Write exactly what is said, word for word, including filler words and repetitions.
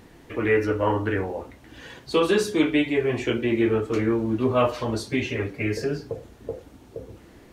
manipulate the boundary wall. So this will be given, should be given for you. We do have some special cases.